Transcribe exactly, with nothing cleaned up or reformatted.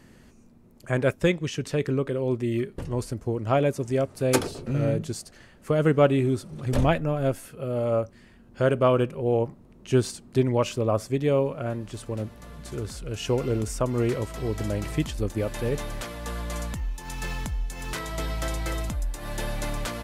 And I think we should take a look at all the most important highlights of the update, mm. uh, just for everybody who's who might not have uh, heard about it or just didn't watch the last video and just wanted to a short little summary of all the main features of the update.